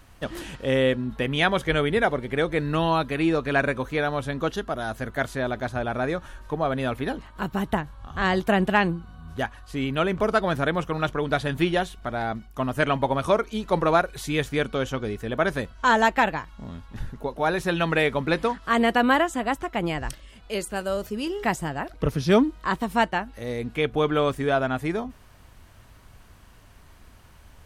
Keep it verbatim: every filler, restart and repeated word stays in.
Eh, temíamos que no viniera porque creo que no ha querido que la recogiéramos en coche para acercarse a la casa de la radio. ¿Cómo ha venido al final? A pata, ah. al tran-tran. Ya, si no le importa, comenzaremos con unas preguntas sencillas para conocerla un poco mejor y comprobar si es cierto eso que dice. ¿Le parece? A la carga. ¿Cuál es el nombre completo? Ana Tamara Sagasta Cañada. Estado civil. Casada. Profesión. Azafata. ¿En qué pueblo o ciudad ha nacido?